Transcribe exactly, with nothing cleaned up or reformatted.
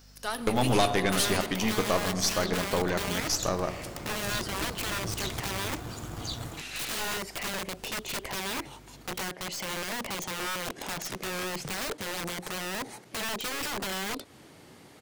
Então vamos lá, pegando aqui rapidinho, que eu tava no Instagram pra olhar como é que estava.